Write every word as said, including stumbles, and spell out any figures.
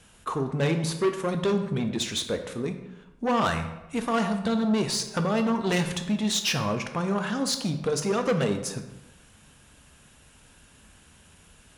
Called names for it, for I don't mean disrespectfully. Why, if I have done amiss, am I not left to be discharged by your housekeeper as the other maids have?